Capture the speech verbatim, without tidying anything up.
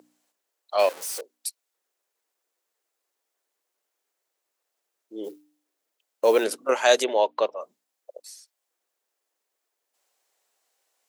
Oh, إمم. هو بالنسبة له الحياة دي مؤقتة. بس.